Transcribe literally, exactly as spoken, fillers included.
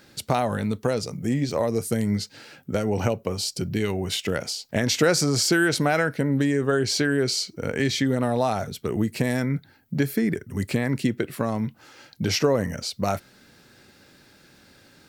It's power in the present. These are the things that will help us to deal with stress. And stress is a serious matter, can be a very serious uh, issue in our lives, but we can defeat it. We can keep it from destroying us by